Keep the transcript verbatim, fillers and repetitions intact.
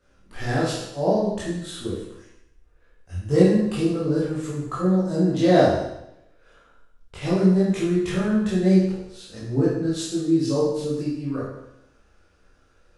passed all too swiftly. And then came a letter from Colonel Angel, telling them to return to Naples and witness the results of the eruption.